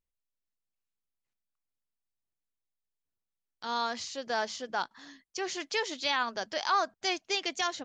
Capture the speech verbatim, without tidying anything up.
啊，是的，是的，就是就是这样的。对，哦，对，那个叫什